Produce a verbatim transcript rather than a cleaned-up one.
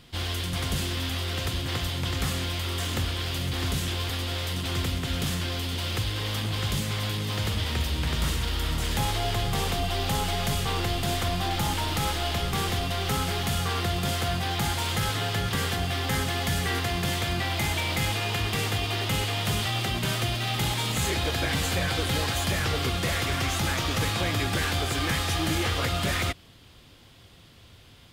Backstabbers wanna stab them with daggers. These smackers, they claim they're rappers and actually act like faggots.